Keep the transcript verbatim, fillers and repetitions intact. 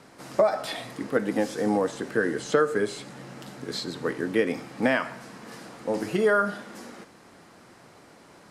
But if you put it against a more superior surface, this is what you're getting. Now, over here,